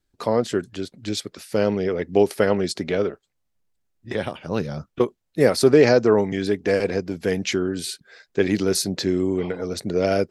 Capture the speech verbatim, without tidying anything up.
concert just just with the family, like both families together. Yeah, hell yeah. So yeah, so they had their own music. Dad had the Ventures that he listened to, and I listened to that.